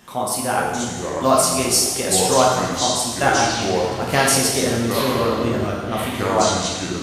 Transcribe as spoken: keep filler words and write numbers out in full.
Can't see that. I'd like to get, get a striker, I can't see that. I can see us getting a midfielder or a winger, and I think you're right.